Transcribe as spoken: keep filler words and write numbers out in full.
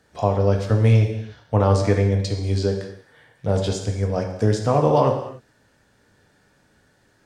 part of, like, for me, when I was getting into music, and I was just thinking, like, there's not a lot of